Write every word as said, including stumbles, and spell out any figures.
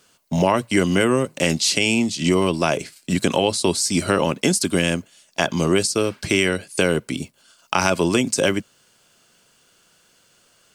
Mark your mirror and change your life. You can also see her on Instagram at Marissa Peer Therapy. I have a link to everything.